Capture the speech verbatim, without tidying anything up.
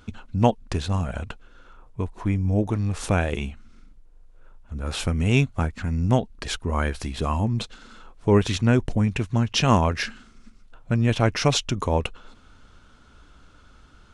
not desired were Queen Morgan le Fay. And as for me, I cannot describe these arms, for it is no point of my charge, and yet I trust to God